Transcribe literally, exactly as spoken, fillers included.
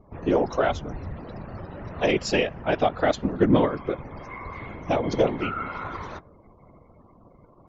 the old Craftsman. I hate to say it. I thought Craftsman were good mowers, but that one's got them beat.